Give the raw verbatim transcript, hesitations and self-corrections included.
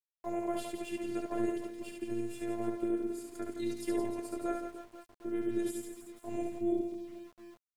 Amaçlı bir şekilde halledilmiş bir şey vardı. Fakat ilki olmasa da görebiliriz. Ama bu